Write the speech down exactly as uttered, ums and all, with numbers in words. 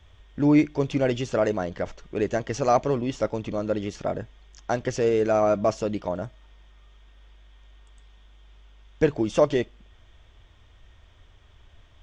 lui continua a registrare Minecraft. Vedete, anche se l'apro lui sta continuando a registrare, anche se la abbasso l'icona. Per cui so che